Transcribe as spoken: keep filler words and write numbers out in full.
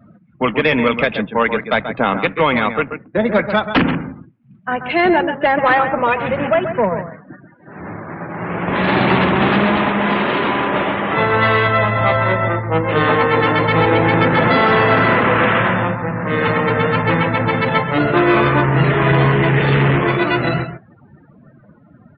We'll get in. We'll catch him before he gets back to town. Get going, Alfred. Very good, sir. I can't understand why Uncle Martin didn't wait for us.